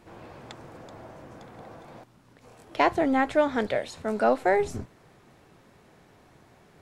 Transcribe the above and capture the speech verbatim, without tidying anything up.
Cats are natural hunters, from gophers